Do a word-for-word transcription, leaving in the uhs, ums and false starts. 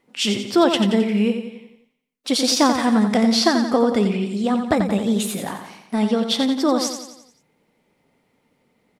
纸做成的鱼，就是笑他们跟上钩的鱼一样笨的意思了。那又称作